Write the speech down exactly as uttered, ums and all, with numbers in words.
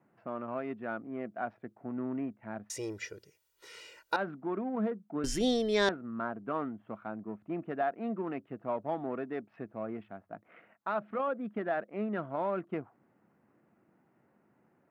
افسانه‌های جمعی عصر کنونی ترسیم شده. از گروه گزینی از مردان سخن گفتیم که در این گونه کتاب‌ها مورد ستایش هستند. افرادی که در عین حال که